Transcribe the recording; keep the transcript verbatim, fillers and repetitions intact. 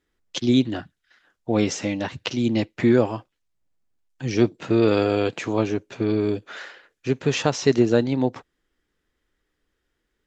Clean. Oui, c'est une air clean et pure. Je peux, euh, tu vois, je peux, je peux chasser des animaux